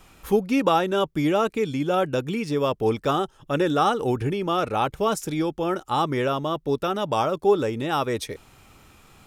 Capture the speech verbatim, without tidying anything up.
ફુગ્ગી બાયના પીળા કે લીલા ડગલી જેવા પોલકાં અને લાલ ઓઢણીમાં રાઠવા સ્ત્રીઓ પણ આ મેળામાં પોતાના બાળકો લઈને આવે છે.